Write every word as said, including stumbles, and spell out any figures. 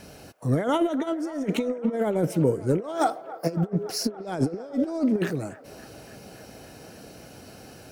אומר רבא גם זה, זה כאילו אומר על עצמו, זה לא עדות פסולה, זה לא עדות בכלל.